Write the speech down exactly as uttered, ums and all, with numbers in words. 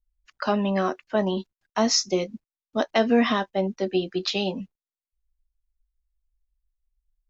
coming out funny, as did Whatever Happened to Baby Jane?